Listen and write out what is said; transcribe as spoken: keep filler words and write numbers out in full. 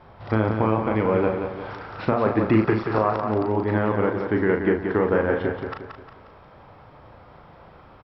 Uh, well, anyway, that, it's not like the deepest thought in the world, you know, but I just figured I'd give, throw that at you.